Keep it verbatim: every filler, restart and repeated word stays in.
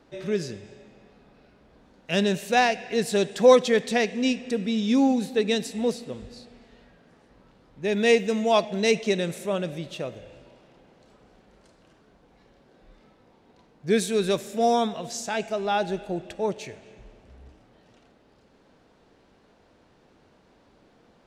prison. And in fact, it's a torture technique to be used against Muslims. They made them walk naked in front of each other. This was a form of psychological torture.